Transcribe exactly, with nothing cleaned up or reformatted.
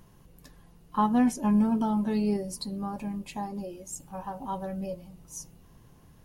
Others are no longer used in modern Chinese or have other meanings.